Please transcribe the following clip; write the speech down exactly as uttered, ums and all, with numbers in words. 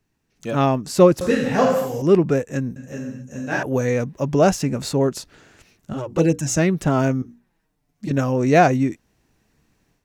Yeah. Um, so it's been helpful a little bit in, in, in that way, a, a blessing of sorts. Uh, but at the same time, you know, yeah, you,